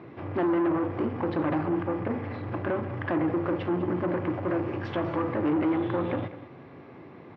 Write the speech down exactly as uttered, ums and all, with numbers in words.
நல்லெண்ணெய் ஊற்றி கொஞ்சம் வடகம் போட்டு அப்புறம் கடுகு கொஞ்சம் உளுந்தம்பருப்பு கூட எக்ஸ்ட்ரா போட்டு வெந்தயம் போட்டு